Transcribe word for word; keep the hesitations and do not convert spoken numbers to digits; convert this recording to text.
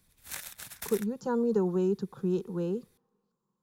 Could you tell me the way to Create Way?